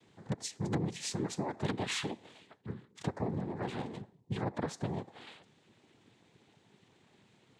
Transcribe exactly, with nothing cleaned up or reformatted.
Я просто